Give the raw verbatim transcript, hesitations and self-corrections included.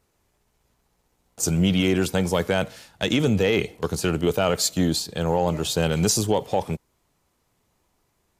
and mediators, things like that, uh, even they were considered to be without excuse and were all under sin. And this is what Paul concludes.